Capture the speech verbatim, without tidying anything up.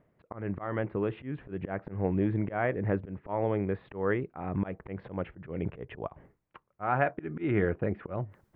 on environmental issues for the Jackson Hole News and Guide and has been following this story. Uh, Mike, thanks so much for joining K H O L. Uh, happy to be here. Thanks, Will.